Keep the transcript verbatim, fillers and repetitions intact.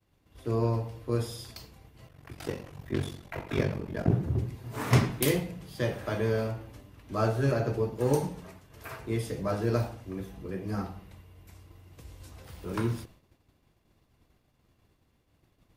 So first check fuse okey atau tidak. Okey, set pada buzzer ataupun ohm. Okey, set buzzer lah, boleh, boleh dengar. Sorry.